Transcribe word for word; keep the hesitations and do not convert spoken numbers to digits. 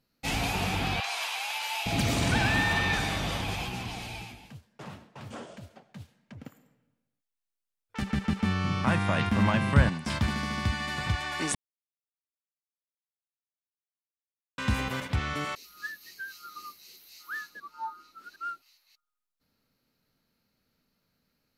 I fight for my friends.